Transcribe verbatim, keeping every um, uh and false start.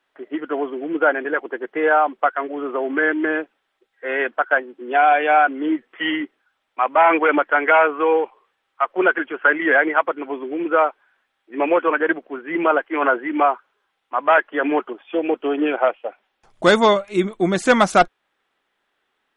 Hivi tunavyozungumza anaendelea kuteketea mpaka nguzo za umeme, e, mpaka nyaya, miti, mabango ya matangazo, hakuna kilichosalia. Yaani hapa tunavyozungumza zimamoto wanajaribu kuzima, lakini wanazima mabaki ya moto, sio moto wenyewe hasa. Kwa hivyo umesema saa